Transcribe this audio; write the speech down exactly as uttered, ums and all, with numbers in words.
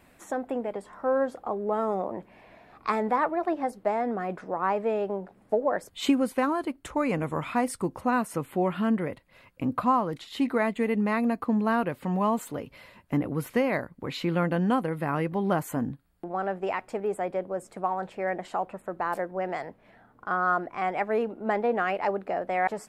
something that is hers alone. And that really has been my driving force. She was valedictorian of her high school class of four hundred. In college, she graduated magna cum laude from Wellesley, and it was there where she learned another valuable lesson. One of the activities I did was to volunteer in a shelter for battered women. Um, and every Monday night I would go there, just